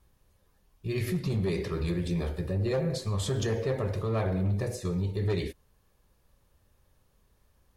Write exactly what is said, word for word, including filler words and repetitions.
I rifiuti in vetro di origine ospedaliera sono soggetti a particolari limitazioni e verifiche.